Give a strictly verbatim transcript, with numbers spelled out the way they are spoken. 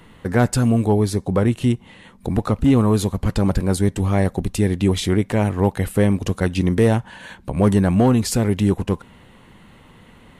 Agata, Mungu aweze kubariki. Kumbuka pia unaweza kupata matangazo yetu haya kupitia redio shirika Rock F M kutoka jijini Mbeya pamoja na Morning Star Radio kutoka